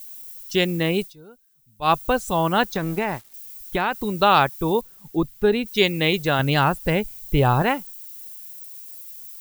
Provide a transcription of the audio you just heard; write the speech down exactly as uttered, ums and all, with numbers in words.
चेन्नई च बापस औना चंगा ऐ। क्या तुं'दा ऑटो उत्तरी चेन्नई जाने आस्तै त्यार ऐ?